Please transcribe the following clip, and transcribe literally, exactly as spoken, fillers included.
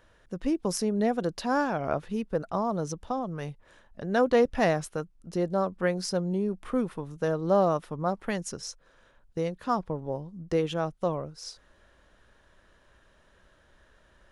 The people seemed never to tire of heaping honors upon me, and no day passed that did not bring some new proof of their love for my princess, the incomparable Dejah Thoris.